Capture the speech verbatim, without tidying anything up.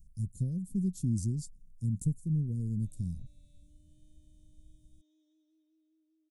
I called for the cheeses and took them away in a cab.